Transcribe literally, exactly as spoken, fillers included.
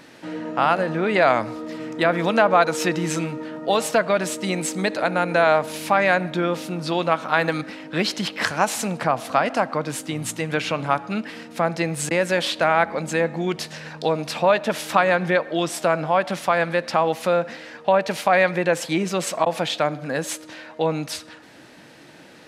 Halleluja. Ja, wie wunderbar, dass wir diesen Ostergottesdienst miteinander feiern dürfen. So nach einem richtig krassen Karfreitag-Gottesdienst, den wir schon hatten. Ich fand den sehr, sehr stark und sehr gut. Und heute feiern wir Ostern, heute feiern wir Taufe, heute feiern wir, dass Jesus auferstanden ist. Und